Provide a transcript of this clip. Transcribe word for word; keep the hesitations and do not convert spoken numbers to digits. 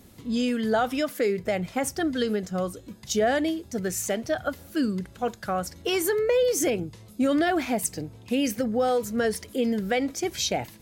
You love your food, then Heston Blumenthal's Journey to the Centre of Food podcast is amazing. You'll know Heston. He's the world's most inventive chef,